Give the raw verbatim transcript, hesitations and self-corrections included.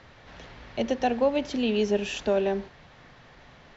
это торговый телевизор что ли